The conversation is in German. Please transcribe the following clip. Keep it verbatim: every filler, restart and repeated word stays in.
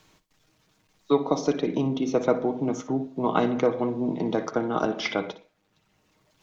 So kostete ihn dieser verbotene Flug nur einige Runden in der Kölner Altstadt.